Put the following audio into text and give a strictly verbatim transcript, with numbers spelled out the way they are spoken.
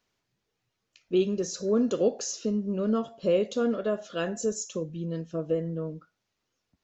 Wegen des hohen Drucks finden nur noch Pelton- oder Francis-Turbinen Verwendung.